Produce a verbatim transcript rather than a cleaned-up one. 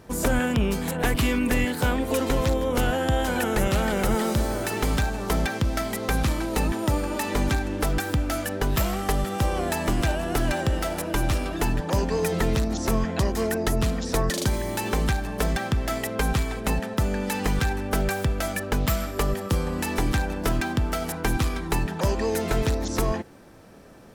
Әкемдей қамқор болам.